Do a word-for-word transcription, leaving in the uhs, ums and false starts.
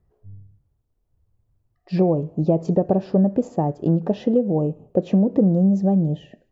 Джой, я тебя прошу написать, и не кошелевой. Почему ты мне не звонишь?